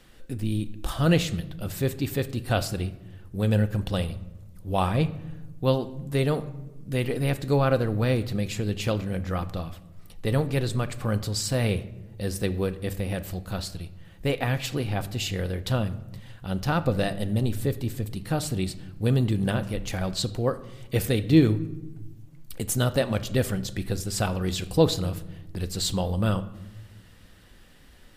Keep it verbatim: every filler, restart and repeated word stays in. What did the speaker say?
The punishment of fifty-fifty custody, women are complaining. Why? Well, they don't. They they have to go out of their way to make sure the children are dropped off. They don't get as much parental say as they would if they had full custody. They actually have to share their time. On top of that, in many fifty-fifty custodies, women do not get child support. If they do, it's not that much difference because the salaries are close enough that it's a small amount.